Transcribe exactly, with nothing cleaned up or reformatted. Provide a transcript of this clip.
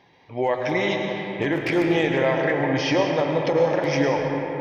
Bouakli est le pionnier de la révolution dans notre région.